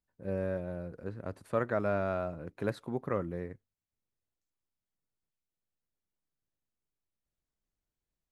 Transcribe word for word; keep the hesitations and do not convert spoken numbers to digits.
آه، هتتفرج على الكلاسيكو بكرة ولا ايه؟